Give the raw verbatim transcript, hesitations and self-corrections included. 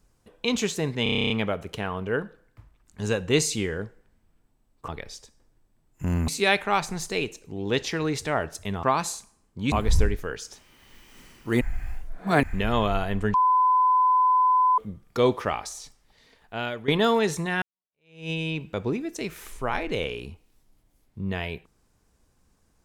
Interesting thing about the calendar is that this year, August, mm. U C I Cross in the States literally starts in Cross August thirty-first. Re- what? No, uh, in Virginia, Go Cross. Uh, Reno is now a, I believe it's a Friday night.